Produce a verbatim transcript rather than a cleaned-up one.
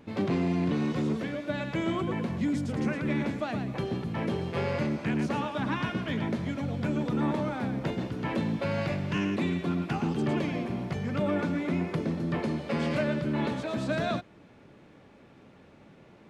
Feel that dude used to drink and fight. That's all behind me, you don't do it all right. I keep my nose clean, you know what I mean? Straighten out yourself.